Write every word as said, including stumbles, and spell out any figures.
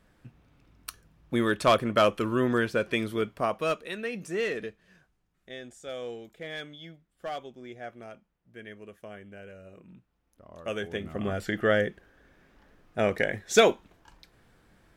we were talking about the rumors that things would pop up, and they did. And so, Cam, you probably have not been able to find that um, other thing not. from last week, right? Okay. So,